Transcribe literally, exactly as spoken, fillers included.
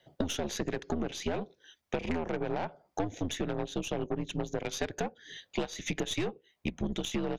Usa el secret comercial per no revelar com funcionen els seus algoritmes de recerca, classificació i puntuació de les